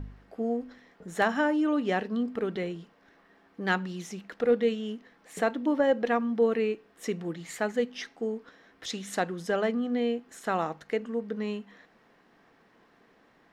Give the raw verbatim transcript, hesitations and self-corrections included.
zahájilo jarní prodej. Nabízí k prodeji sadbové brambory, cibulí sazečku, přísadu zeleniny, salát kedlubny,